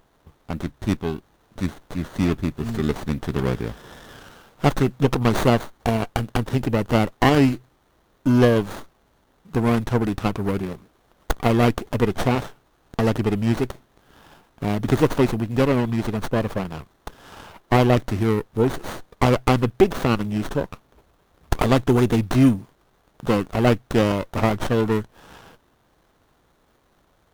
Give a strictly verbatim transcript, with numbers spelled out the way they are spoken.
And do people, do, do you feel people mm. still listening to the radio? I have to look at myself uh, and, and think about that. I love the Ryan Tubridy type of radio. I like a bit of chat. I like a bit of music. Uh, because let's face it, we can get our own music on Spotify now. I like to hear voices. I, I'm a big fan of News Talk. I like the way they do. The, I like uh, the Hard Shoulder.